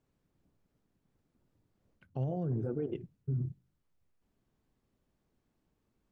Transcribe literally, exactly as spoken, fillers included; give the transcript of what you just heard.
哦，你在瑞典，嗯，